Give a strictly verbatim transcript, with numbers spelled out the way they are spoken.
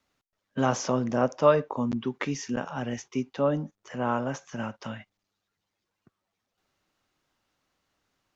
La soldatoj kondukis la arestitojn tra la stratoj.